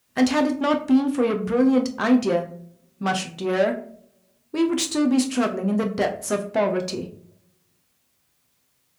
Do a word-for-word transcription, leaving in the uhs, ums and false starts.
And had it not been for your brilliant idea, much dear, we would still be struggling in the depths of poverty."